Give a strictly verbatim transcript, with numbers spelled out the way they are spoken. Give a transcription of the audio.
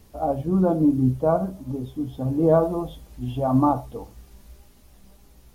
Ayuda militar de sus aliados Yamato.